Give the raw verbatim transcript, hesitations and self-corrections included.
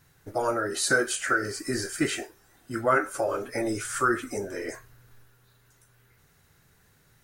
binary search trees is efficient. You won't find any fruit in there.